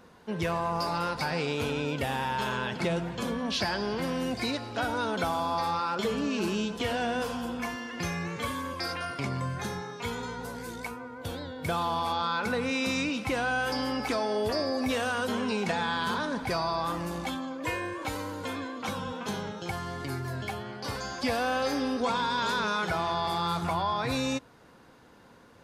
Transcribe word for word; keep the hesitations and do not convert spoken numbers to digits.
Do thầy đà chất sẵn chiếc đò lý chân, đò lý chân chủ nhân đã chọn, chân qua đò khỏi